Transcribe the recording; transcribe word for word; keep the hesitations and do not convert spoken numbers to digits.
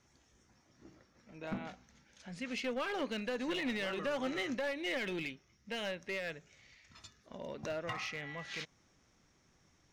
دا انسي په شواړو کنده دی ولې نه دی اړو دا غنه دا نه اړولې دا تیار او دا راشه مخکې